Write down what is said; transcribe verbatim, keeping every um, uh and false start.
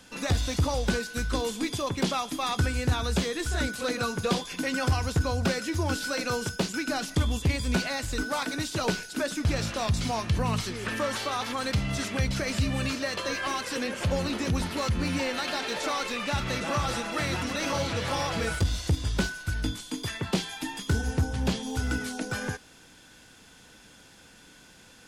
That's the code, Mister Coles. We talking about five million dollars here. This ain't Play-Doh, dough. In your horoscope red, you gon' slay those. We got scribbles, Anthony Acid, rocking the show. Special guest star, Mark Bronson. First five hundred just went crazy when he let they answer. And all he did was plug me in. I got the charge and got they bras and ran through they whole department.